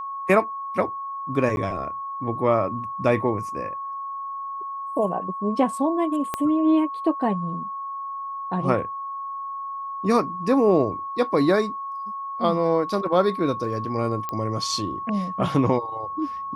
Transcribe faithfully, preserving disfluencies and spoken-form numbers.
ペロッペロッぐらいが僕は大好物で。そうなんですね。じゃあ、そんなに炭火焼きとかに、あれ、はい。いや、でも、やっぱ焼い、うん、あの、ちゃんとバーベキューだったら焼いてもらわないと困りますし、うん、あの、